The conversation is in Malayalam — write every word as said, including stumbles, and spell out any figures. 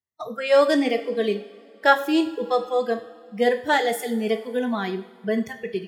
ഉപയോഗ നിരക്കുകളിൽ കഫീൻ ഉപഭോഗം ഗർഭ അലസൽ നിരക്കുകളുമായും ബന്ധപ്പെട്ടിരിക്കുന്നു.